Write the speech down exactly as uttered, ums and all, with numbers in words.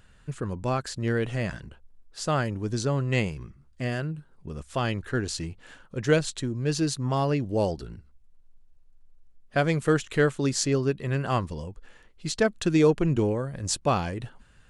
from a box near at hand, signed with his own name, and, with a fine courtesy, addressed to Missus Molly Walden. Having first carefully sealed it in an envelope, he stepped to the open door and spied,